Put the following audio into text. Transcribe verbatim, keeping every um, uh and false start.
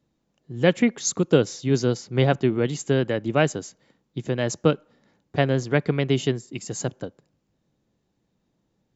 electric scooters users may have to register their devices if an expert panel's recommendations is accepted